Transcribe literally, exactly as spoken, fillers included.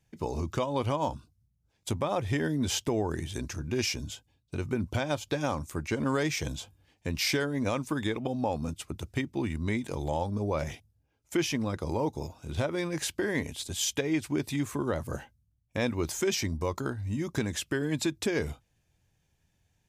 people who call it home. It's about hearing the stories and traditions that have been passed down for generations and sharing unforgettable moments with the people you meet along the way. Fishing like a local is having an experience that stays with you forever. And with Fishing Booker, you can experience it too.